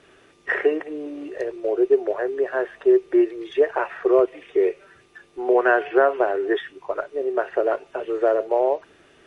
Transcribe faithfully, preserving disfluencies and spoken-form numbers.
خیلی مورد مهمی هست که به ویژه افرادی که منظم ورزش میکنن، یعنی مثلا از نظر ما